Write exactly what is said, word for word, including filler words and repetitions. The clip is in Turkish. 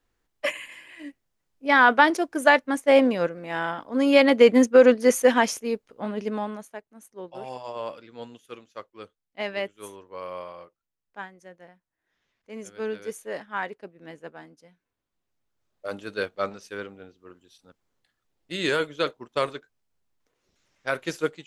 Ya ben çok kızartma sevmiyorum ya. Onun yerine deniz börülcesi haşlayıp onu limonlasak nasıl olur? Aa, limonlu sarımsaklı. O da güzel Evet, olur bak. bence de. Deniz Evet, evet. börülcesi harika bir meze bence. Bence de. Ben de severim deniz börülcesini. İyi ya, güzel kurtardık. Herkes rakı